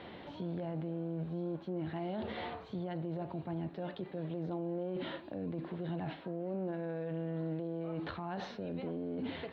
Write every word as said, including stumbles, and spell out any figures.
S'il y a des guides itinéraires, s'il y a des accompagnateurs qui peuvent les emmener euh, découvrir la faune, euh, les traces des,